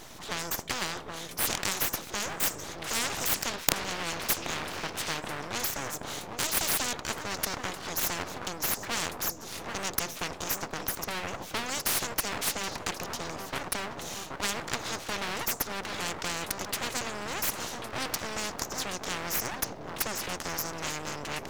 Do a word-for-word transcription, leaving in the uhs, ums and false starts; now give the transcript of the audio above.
Friends do, so as to first, how is confinement to for tribal races? This is not a photo of herself in scraps in a different Instagram story, from which Chantal shared a bikini photo. One of her followers told her that the traveling nurse would make three thousand to three thousand nine hundred